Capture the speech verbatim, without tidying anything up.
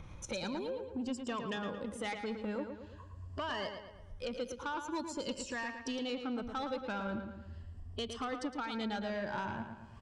family. We just don't know exactly who. But if it's possible to extract D N A from the pelvic bone, it's hard to find another uh,